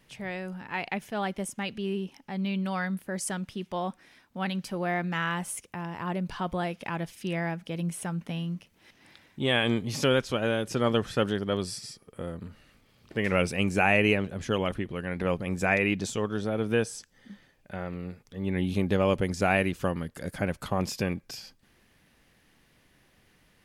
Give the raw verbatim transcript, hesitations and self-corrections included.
True. I, I feel like this might be a new norm for some people, wanting to wear a mask uh, out in public out of fear of getting something. Yeah, and so that's why that's another subject that I was um, thinking about is anxiety. I'm, I'm sure a lot of people are going to develop anxiety disorders out of this. Um, and, you know, you can develop anxiety from a, a kind of constant